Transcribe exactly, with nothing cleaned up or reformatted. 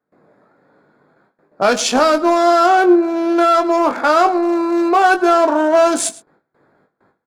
أشهد أن محمدًا رسول